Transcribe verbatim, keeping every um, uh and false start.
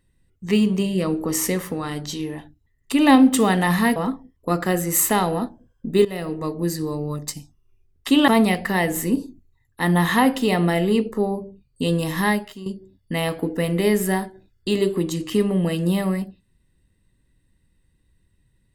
dhidi ya ukosefu wa ajira. Kila mtu ana haki kwa kazi sawa bila ya ubaguzi wowote. Kila mfanyakazi ana haki ya malipo yenye haki na ya kupendeza ili kujikimu mwenyewe